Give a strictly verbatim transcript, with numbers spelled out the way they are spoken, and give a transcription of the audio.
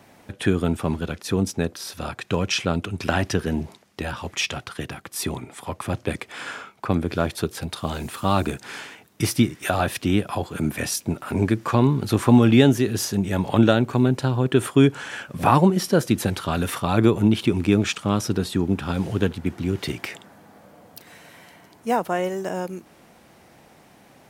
Redakteurin vom Redaktionsnetzwerk Deutschland und Leiterin der Hauptstadtredaktion. Frau Quadbeck, kommen wir gleich zur zentralen Frage. Ist die AfD auch im Westen angekommen? So formulieren Sie es in Ihrem Online-Kommentar heute früh. Warum ist das die zentrale Frage und nicht die Umgehungsstraße, das Jugendheim oder die Bibliothek? Ja, weil ähm,